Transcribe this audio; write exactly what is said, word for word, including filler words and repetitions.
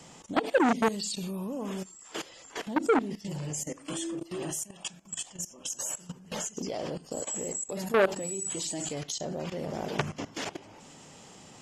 nagyon ügyes vagy. Nagyon ügyes. Szép kis kutya leszel, csak most ez borzasztó. Figyelj, most volt még itt is neki egy seb azért arra.